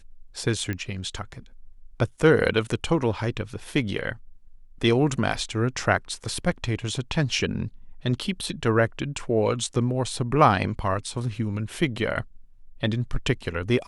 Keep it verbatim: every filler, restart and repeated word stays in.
says Sir James Tuckett. A third of the total height of the figure. The old master attracts the spectator's attention and keeps it directed towards the more sublime parts of the human figure, and in particular the